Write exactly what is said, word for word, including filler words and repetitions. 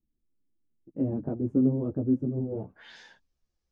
É, a cabeça não, a cabeça não,